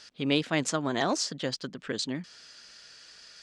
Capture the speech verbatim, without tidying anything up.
He may find someone else, suggested the prisoner.